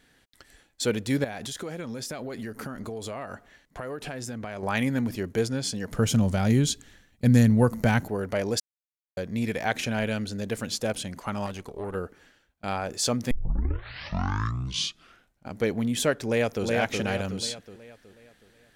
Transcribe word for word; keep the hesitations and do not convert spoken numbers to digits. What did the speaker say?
So to do that, just go ahead and list out what your current goals are. Prioritize them by aligning them with your business and your personal values, and then work backward by listing uh, needed action items and the different steps in chronological order. Uh, some things, uh, but when you start to lay out those lay action out items,